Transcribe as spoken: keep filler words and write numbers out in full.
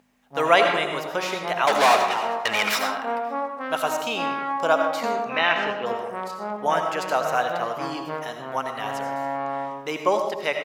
The right wing was pushing to outlaw the Palestinian flag. Mechazkim put up two massive billboards, one just outside of Tel Aviv and one in Nazareth. They both depict